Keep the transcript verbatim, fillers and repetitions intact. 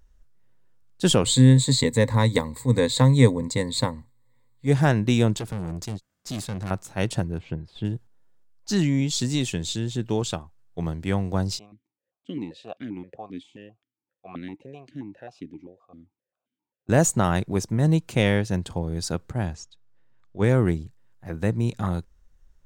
这首诗是写在他养父的商业文件上，约翰利用这份文件计算他财产的损失。至于实际损失是多少，我们不用关心，重点是爱伦坡的诗。我们来听听看他写的如何。Last night, with many cares and toils oppressed, weary, I laid me on a